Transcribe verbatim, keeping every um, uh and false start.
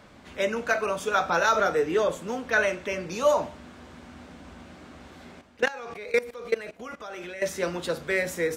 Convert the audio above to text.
Él nunca conoció la palabra de Dios, nunca la entendió. Claro que esto tiene culpa a la iglesia muchas veces,